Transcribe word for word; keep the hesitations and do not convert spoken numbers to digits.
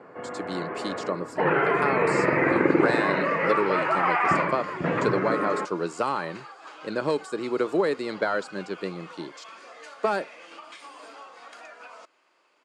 to be impeached on the floor of the House. He ran, literally, you can't make this stuff up, to the White House to resign in the hopes that he would avoid the embarrassment of being impeached. But